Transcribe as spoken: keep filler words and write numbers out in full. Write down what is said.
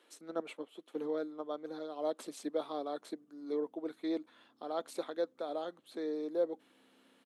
بس ان انا مش مبسوط في الهوايه اللي انا بعملها، على عكس السباحه، على عكس ركوب الخيل، على عكس حاجات، على عكس لعب